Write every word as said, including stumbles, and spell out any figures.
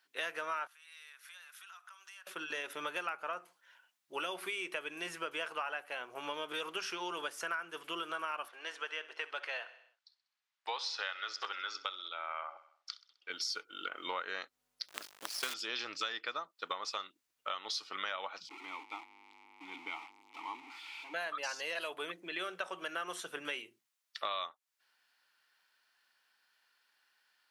ايه يا جماعة، في في في الارقام ديت في ال- في مجال العقارات؟ ولو في، طب النسبة بياخدوا عليها كام؟ هم ما بيرضوش يقولوا، بس انا عندي فضول ان انا اعرف النسبة ديت بتبقى كام. بص، هي النسبة بالنسبة ل الس- اللي هو ايه السيلز ايجنت زي كده تبقى مثلا آه، نص في المية او واحد في المية وبتاع من البيع. تمام. تمام، يعني بس هي لو ب مية مليون تاخد منها نص في المية. اه